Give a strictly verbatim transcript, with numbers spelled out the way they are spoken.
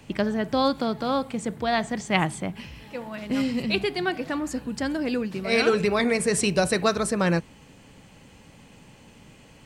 O sea, todo, todo, todo que se pueda hacer, se hace. Qué bueno. Este tema que estamos escuchando es el último, ¿no? El último, es Necesito, hace cuatro semanas.